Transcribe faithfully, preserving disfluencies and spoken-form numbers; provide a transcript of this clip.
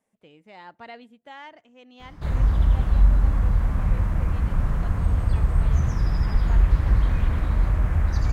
Sí, o sea, para visitar, genial, te recomendaría que la próxima vez que vienes, si vas a visitar, que vayas al parque.